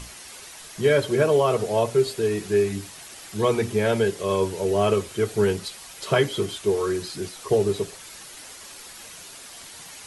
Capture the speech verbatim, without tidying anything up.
Yes, we had a lot of Office. They they run the gamut of a lot of different types of stories. It's called as a